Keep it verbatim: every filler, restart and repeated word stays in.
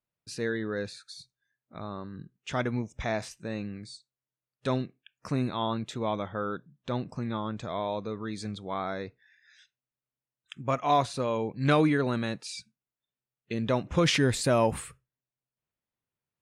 unnecessary risks. Um, try to move past things. Don't cling on to all the hurt. Don't cling on to all the reasons why. But also know your limits and don't push yourself